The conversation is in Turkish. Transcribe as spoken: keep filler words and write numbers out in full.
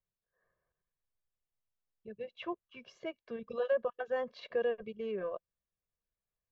Ya böyle çok yüksek duygulara bazen çıkarabiliyor.